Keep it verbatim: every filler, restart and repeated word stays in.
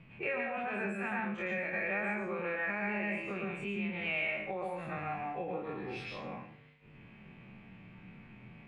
Evo možda za sam početak razgovora kada je stoicinje osnovano ovo društvo.